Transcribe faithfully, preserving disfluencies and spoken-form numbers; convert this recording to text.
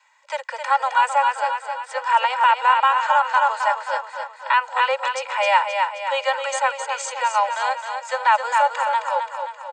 सोर खोथा नङा जाखो जोंहालाय माब्ला मा खालामनांगौ जाखो आं हले मिथिखाया फैगोन बैसागुनि सिगाङावनो जोंनाबो जाथारनांगौ